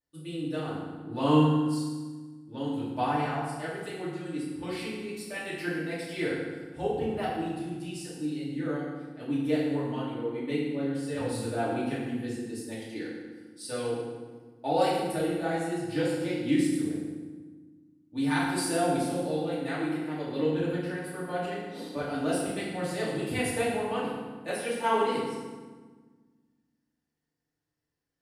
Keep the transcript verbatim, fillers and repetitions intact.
was being done. Loans, loans with buyouts. Everything we're doing is pushing the expenditure to next year, hoping that we do decently in Europe and we get more money or we make player sales so that we can revisit this next year. So all I can tell you guys is just get used to it. We have to sell. We sold Oleg. Now we can have a little bit of a transfer budget. But unless we make more sales, we can't spend more money. That's just how it is.